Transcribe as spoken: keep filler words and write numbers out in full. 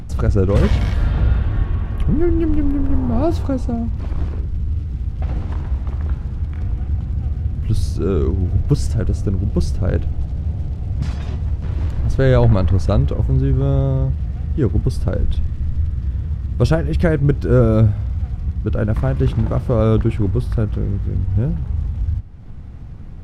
Hausfresser durch. Hausfresser. Plus äh, Robustheit, was ist denn Robustheit? Das wäre ja auch mal interessant. Offensive. Hier, Robustheit. Wahrscheinlichkeit mit, äh, mit einer feindlichen Waffe äh, durch Robustheit. Äh, ne?